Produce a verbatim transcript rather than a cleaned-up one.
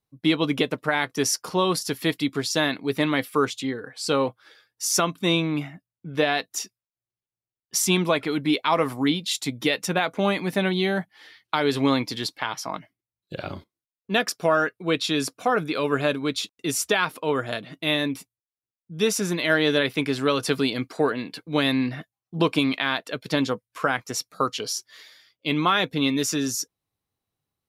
be able to get the practice close to fifty percent within my first year. So something that seemed like it would be out of reach to get to that point within a year, I was willing to just pass on. Yeah. Next part, which is part of the overhead, which is staff overhead. And this is an area that I think is relatively important when looking at a potential practice purchase. In my opinion, this is